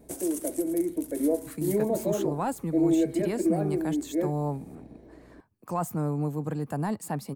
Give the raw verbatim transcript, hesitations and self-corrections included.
И как слушала вас, мне было очень интересно, и мне кажется, что классную мы выбрали тональность, сам себя